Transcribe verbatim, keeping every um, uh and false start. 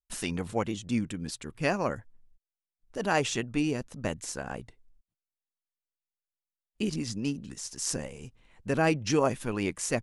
Think of what is due to Mister Keller, that I should be at the bedside. It is needless to say that I joyfully accepted